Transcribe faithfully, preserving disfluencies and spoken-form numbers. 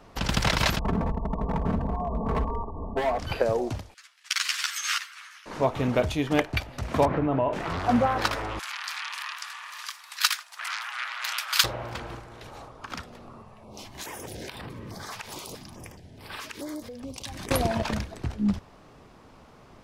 What a kill. Fucking bitches, mate. Fucking them up. I'm back.